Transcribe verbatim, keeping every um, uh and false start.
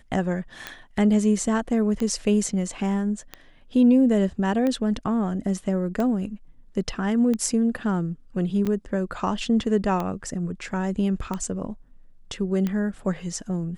ever, and as he sat there with his face in his hands, he knew that if matters went on as they were going, the time would soon come when he would throw caution to the dogs and would try the impossible, to win her for his own.